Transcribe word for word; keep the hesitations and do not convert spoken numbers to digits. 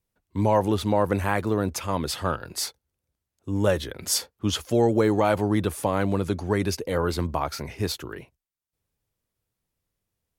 Marvelous Marvin Hagler and Thomas Hearns. Legends, whose four-way rivalry defined one of the greatest eras in boxing history.